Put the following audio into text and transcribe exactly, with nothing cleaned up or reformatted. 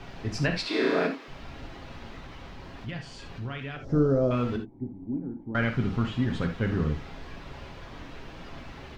It's next year, right? Yes, right after uh, the winter, right after the first year. It's like February.